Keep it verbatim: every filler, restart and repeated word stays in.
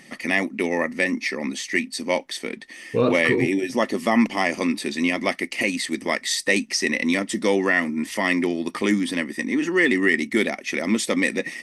like an outdoor adventure on the streets of Oxford, well, where cool. it was like a vampire hunters, and you had like a case with like stakes in it, and you had to go around and find all the clues and everything. It was really, really good, actually. I must admit that